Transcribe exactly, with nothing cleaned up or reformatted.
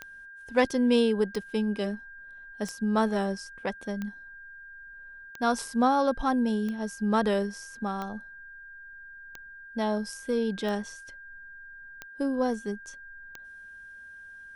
Threaten me with the finger, as mothers threaten. Now smile upon me as mothers smile. Now say just, who was it